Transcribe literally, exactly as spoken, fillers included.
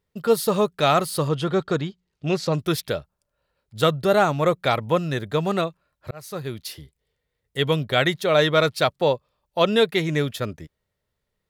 ଙ୍କ ସହ କାର୍ ସହଯୋଗ କରି ମୁଁ ସନ୍ତୁଷ୍ଟ, ଯଦ୍ୱାରା ଆମର କାର୍ବନ ନିର୍ଗମନ ହ୍ରାସ ହେଉଛି ଏବଂ ଗାଡ଼ି ଚଳାଇବାର ଚାପ ଅନ୍ୟ କେହି ନେଉଛନ୍ତି।